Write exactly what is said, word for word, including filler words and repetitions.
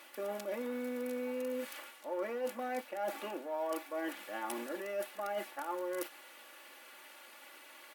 to me. Oh, is my castle wall burnt down, or is my tower